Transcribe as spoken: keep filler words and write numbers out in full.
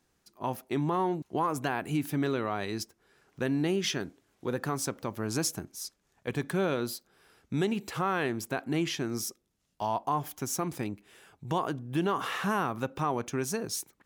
of Imam was that he familiarized the nation with the concept of resistance. It occurs many times that nations are after something but do not have the power to resist.